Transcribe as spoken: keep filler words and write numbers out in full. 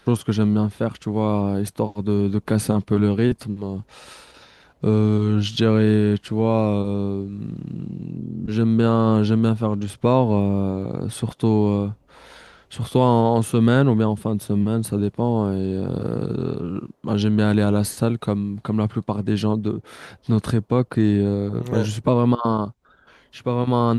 chose que j'aime bien faire, tu vois, histoire de, de casser un peu le rythme. Euh, je dirais, tu vois, euh, j'aime bien, j'aime bien faire du sport, euh, surtout, euh, surtout en, en semaine ou bien en fin de semaine, ça dépend. Et euh, bah, j'aime bien aller à la salle comme, comme la plupart des gens de, de notre époque. Et euh, bah, je Ouais. suis pas vraiment, un- je suis pas vraiment un